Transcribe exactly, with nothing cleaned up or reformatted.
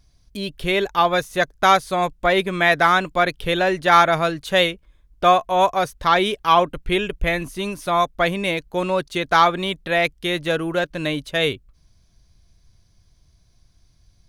ई खेल आवश्यकता सँ पैघ मैदान पर खेलल जा रहल छै तऽ अस्थायी आउटफील्ड फेन्सिंग सँ पहिने कोनो चेतावनी ट्रैक के जरूरत नै छै।